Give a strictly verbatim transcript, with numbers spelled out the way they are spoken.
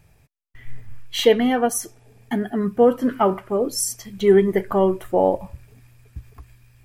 Shemya was an important outpost during the Cold War.